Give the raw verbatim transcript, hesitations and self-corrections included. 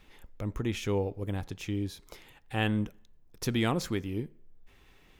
but I'm pretty sure we're going to have to choose. And to be honest with you,